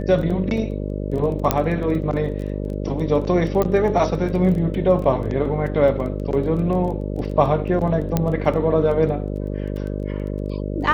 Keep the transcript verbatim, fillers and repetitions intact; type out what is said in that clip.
যা বিউটি, এবং পাহাড়ের ওই মানে তুমি যত এফোর্ট দেবে তার সাথে তুমি বিউটিটাও পাবে, এরকম একটা ব্যাপার। তো ওই জন্য পাহাড়কেও মানে একদম মানে খাটো করা যাবে না।